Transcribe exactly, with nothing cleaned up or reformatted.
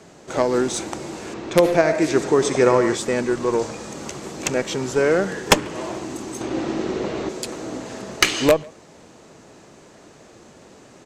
colors. Tow package, of course, you get all your standard little connections there. Love